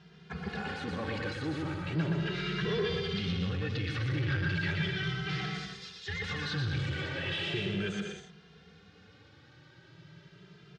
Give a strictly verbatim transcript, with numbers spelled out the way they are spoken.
Dazu brauche ich das Sofa. Genau. Die neue D V D-Handicap. Von Sony.